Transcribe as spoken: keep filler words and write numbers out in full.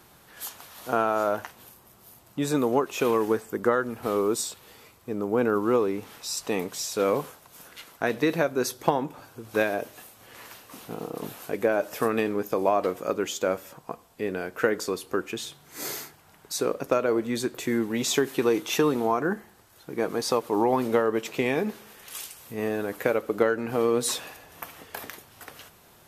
Uh, using the wart chiller with the garden hose in the winter really stinks. So I did have this pump that um, I got thrown in with a lot of other stuff in a Craigslist purchase. So I thought I would use it to recirculate chilling water. So I got myself a rolling garbage can and I cut up a garden hose